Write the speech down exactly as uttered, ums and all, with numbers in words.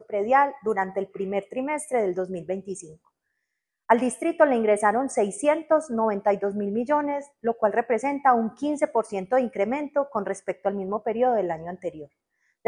predial durante el primer trimestre del dos mil veinticinco. Al distrito le ingresaron seiscientos noventa y dos mil millones, lo cual representa un quince por ciento de incremento con respecto al mismo periodo del año anterior.